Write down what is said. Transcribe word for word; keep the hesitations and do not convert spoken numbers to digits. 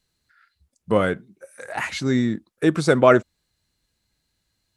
But actually, eight percent body